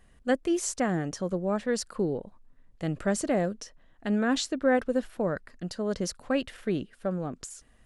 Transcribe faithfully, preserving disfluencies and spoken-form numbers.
Let these stand till the water is cool, then press it out and mash the bread with a fork until it is quite free from lumps.